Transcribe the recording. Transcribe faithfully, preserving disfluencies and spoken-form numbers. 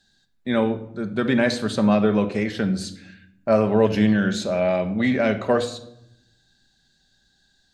you know, that'd be nice for some other locations, uh, the World Juniors. Uh, we, of course,